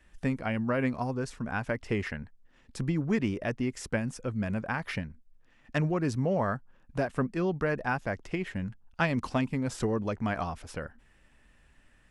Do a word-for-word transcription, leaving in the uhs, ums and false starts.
think I am writing all this from affectation, to be witty at the expense of men of action. And what is more, that from ill-bred affectation I am clanking a sword like my officer.